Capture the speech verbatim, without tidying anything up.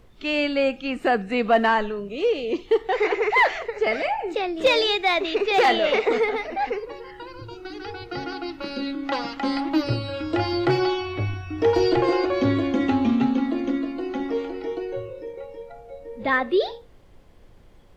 केले की सब्जी बना लूंगी। चले चलिए दादी चलो। दादी